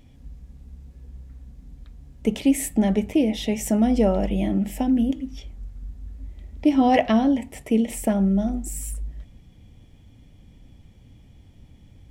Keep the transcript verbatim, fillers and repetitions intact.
De kristna beter sig som man gör i en familj. De har allt tillsammans.